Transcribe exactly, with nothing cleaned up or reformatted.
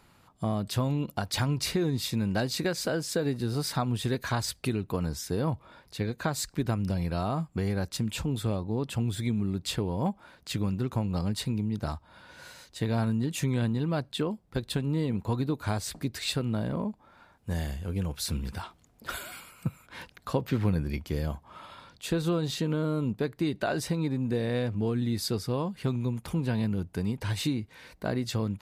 어, 정, 아, 장채은 씨는 날씨가 쌀쌀해져서 사무실에 가습기를 꺼냈어요. 제가 가습기 담당이라 매일 아침 청소하고 정수기 물로 채워 직원들 건강을 챙깁니다. 제가 하는 일 중요한 일 맞죠? 백천님, 거기도 가습기 트셨나요? 네, 여긴 없습니다. 커피 보내드릴게요. 최수원 씨는 백디 딸 생일인데 멀리 있어서 현금 통장에 넣었더니 다시 딸이 저한테